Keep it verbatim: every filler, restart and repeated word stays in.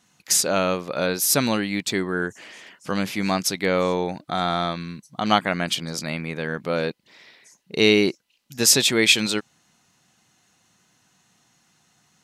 of a similar YouTuber from a few months ago. Um, I'm not going to mention his name either, but it the situations are